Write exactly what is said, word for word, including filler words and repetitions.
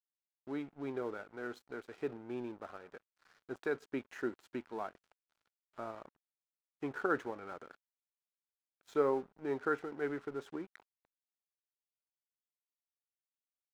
We we know that, and there's there's a hidden meaning behind it. Instead, speak truth, speak life. Um, encourage one another. So the encouragement maybe for this week,